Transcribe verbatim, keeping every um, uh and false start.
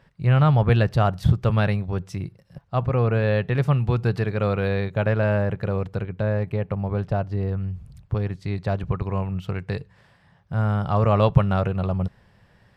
என்னன்னா மொபைலில் சார்ஜ் சுத்தமாக இறங்கி போச்சு. அப்புறம் ஒரு டெலிஃபோன் பூத் வச்சுருக்கிற ஒரு கடையில் இருக்கிற ஒருத்தர்கிட்ட கேட்டோம், மொபைல் சார்ஜு போயிடுச்சு, சார்ஜ் போட்டுக்கிறோம் அப்படின்னு சொல்லிட்டு. அவரும் அலோவ் பண்ணார் நல்ல மனு.